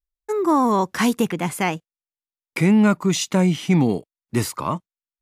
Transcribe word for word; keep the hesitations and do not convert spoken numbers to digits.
番号を書いてください。見学したい日もですか？